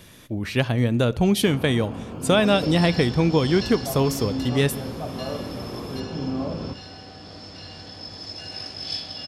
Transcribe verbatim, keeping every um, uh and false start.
五十韩元的通讯费用。此外呢，您还可以通过 YouTube 搜索 T B S。